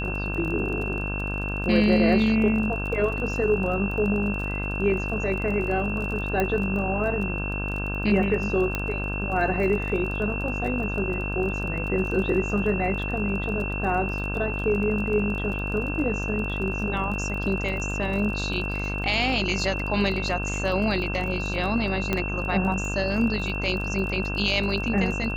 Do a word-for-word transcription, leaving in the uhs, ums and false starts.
subir o, o Everest hum. como qualquer outro ser humano comum. E eles conseguem carregar uma quantidade enorme. Uhum. E a pessoa que tem um ar rarefeito já não consegue mais fazer força, né? Então, eles, eles são geneticamente adaptados para aquele ambiente. Eu acho tão interessante isso. Nossa, que interessante. É, eles já, como eles já são ali da região, né? Imagina aquilo vai uhum. passando de tempos em tempos. E é muito interessante.